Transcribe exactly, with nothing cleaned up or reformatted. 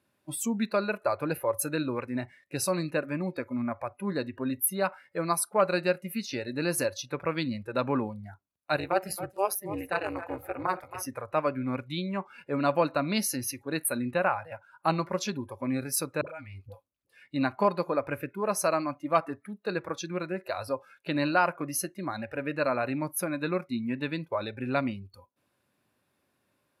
Ho subito allertato le forze dell'ordine, che sono intervenute con una pattuglia di polizia e una squadra di artificieri dell'esercito proveniente da Bologna. Arrivati sul posto, i militari hanno confermato che si trattava di un ordigno e una volta messa in sicurezza l'intera area, hanno proceduto con il risotterramento. In accordo con la prefettura saranno attivate tutte le procedure del caso, che nell'arco di settimane prevederà la rimozione dell'ordigno ed eventuale brillamento.